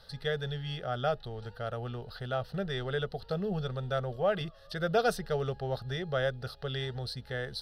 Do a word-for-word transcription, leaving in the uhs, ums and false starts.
سکه د نوي آلاتو د کارولو خلاف نه دی، ولې له پښتنو هنرمندانو غواړي چې د دغه سکولو په وخت دی باید د خپلې موسیقۍ